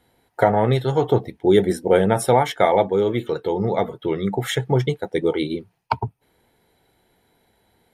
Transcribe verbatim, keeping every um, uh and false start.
Kanóny tohoto typu je vyzbrojena celá škála bojových letounů a vrtulníků všech možných kategorií.